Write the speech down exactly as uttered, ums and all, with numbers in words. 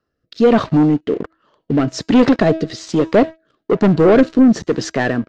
keurig monitor om aanspreeklikheid te verseker, openbare fondse te beskerm